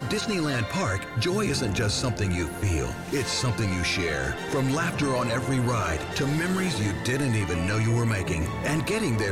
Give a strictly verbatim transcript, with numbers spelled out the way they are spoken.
Disneyland Park, joy isn't just something you feel, it's something you share. From laughter on every ride to memories you didn't even know you were making. And getting there